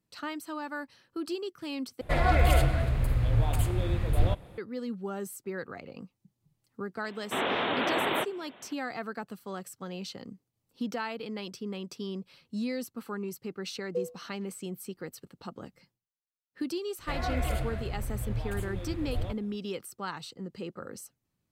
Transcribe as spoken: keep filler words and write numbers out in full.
times, however, Houdini claimed that it really was spirit writing. Regardless, it doesn't seem like T R ever got the full explanation. He died in nineteen nineteen, years before newspapers shared these behind-the-scenes secrets with the public. Houdini's hijinks aboard the S S Imperator did make an immediate splash in the papers.